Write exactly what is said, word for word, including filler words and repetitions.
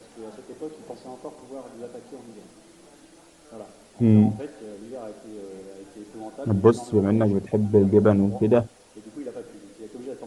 Parce qu'à cette époque, ils pensaient encore pouvoir les attaquer en hiver. Voilà. مم. En fait, euh, l'hiver a été, euh, a été épouvantable. بص بما انك بتحب الجبن وكده